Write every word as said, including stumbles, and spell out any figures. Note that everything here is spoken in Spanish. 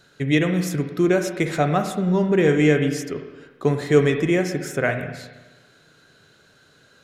y vieron estructuras que jamás un hombre había visto, con geometrías extrañas.